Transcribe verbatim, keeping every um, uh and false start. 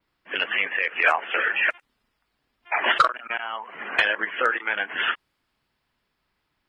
Tennessee Safety Officer. Starting now and every thirty minutes.